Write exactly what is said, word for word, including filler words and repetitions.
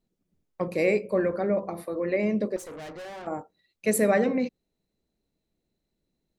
¿ok? Colócalo a fuego lento, que se vaya, que se vayan